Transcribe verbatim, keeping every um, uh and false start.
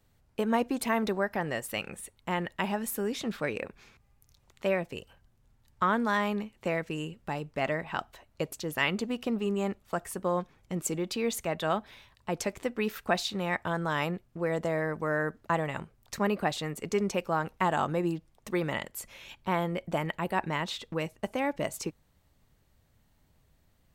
It might be time to work on those things, and I have a solution for you. Therapy. Online therapy by BetterHelp. It's designed to be convenient, flexible, and suited to your schedule. I took the brief questionnaire online where there were, I don't know, twenty questions. It didn't take long at all, maybe three minutes. And then I got matched with a therapist who